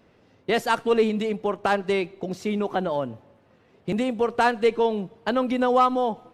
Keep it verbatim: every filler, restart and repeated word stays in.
Yes, actually, hindi importante kung sino ka noon. Hindi importante kung anong ginawa mo